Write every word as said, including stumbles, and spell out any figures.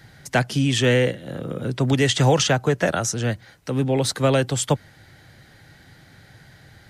taký, že to bude ešte horšie ako je teraz, že to by bolo skvelé to stop